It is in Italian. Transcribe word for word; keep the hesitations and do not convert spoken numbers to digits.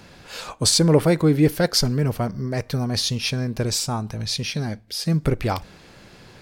O se me lo fai con i V F X almeno fa, metti una messa in scena interessante. Messa in scena è sempre piatto.